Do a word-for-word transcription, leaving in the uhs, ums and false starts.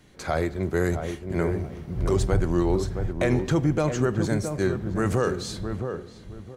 tight and very, you know, goes by the rules. And Toby Belch represents the reverse.